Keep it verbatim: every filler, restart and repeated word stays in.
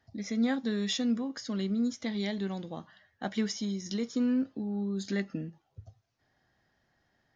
Les seigneurs de Schönburg sont les ministériels de l'endroit, appelés aussi Slétin ou Slétten.